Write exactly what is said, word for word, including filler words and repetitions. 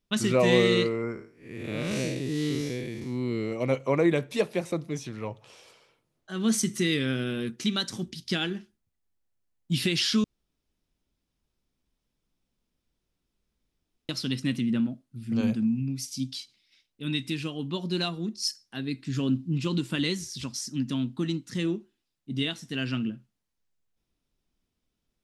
Moi, Genre, c'était. euh, euh, euh, on a, on a eu la pire personne possible, genre. Ah, moi, c'était euh, climat tropical. Il fait chaud sur les fenêtres, évidemment, vu le nombre de Ouais. moustiques. Et on était genre au bord de la route, avec genre une genre de falaise. Genre, on était en colline très haut. Et derrière, c'était la jungle.